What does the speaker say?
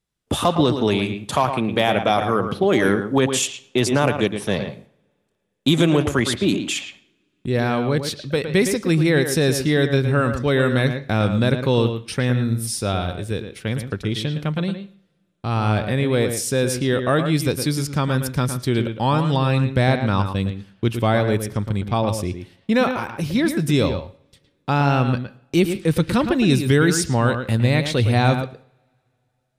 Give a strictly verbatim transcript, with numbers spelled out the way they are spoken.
publicly talking bad about her employer, which is not a good thing, even with free speech. Yeah, which but basically here it says here that her employer, med, uh, medical trans, uh, is it transportation company? Uh, anyway, it says here, argues that Sousa's comments constituted online bad-mouthing, which violates company policy. You know, uh, here's the deal. Um, if, if a company is very smart and they actually have